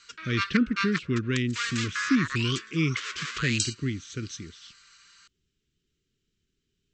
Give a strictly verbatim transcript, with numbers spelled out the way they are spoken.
Ice temperatures will range from a seasonal eight to ten degrees Celsius.